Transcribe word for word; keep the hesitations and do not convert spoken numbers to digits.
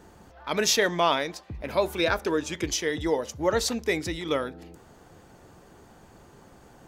I'm gonna share mine, and hopefully afterwards you can share yours. What are some things that you learned